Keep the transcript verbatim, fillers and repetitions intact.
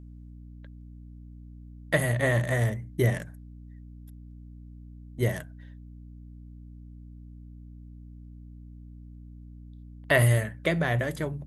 À à à, dạ dạ. À, cái bài đó trong